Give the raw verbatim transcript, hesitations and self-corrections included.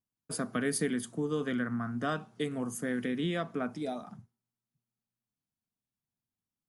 aparece el escudo de la hermandad en orfebrería plateada.